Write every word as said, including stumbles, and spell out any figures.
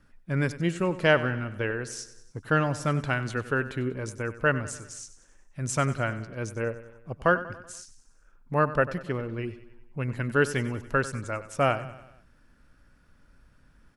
In this mutual cavern of theirs, the colonel sometimes referred to as their premises, and sometimes as their apartments, more particularly when conversing with persons outside.